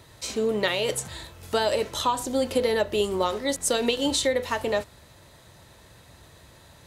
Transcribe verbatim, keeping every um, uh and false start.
two nights, but it possibly could end up being longer, so I'm making sure to pack enough